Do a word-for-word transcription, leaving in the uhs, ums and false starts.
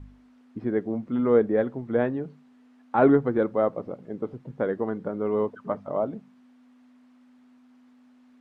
y si te cumple lo del día del cumpleaños, algo especial pueda pasar. Entonces te estaré comentando luego qué pasa, ¿vale?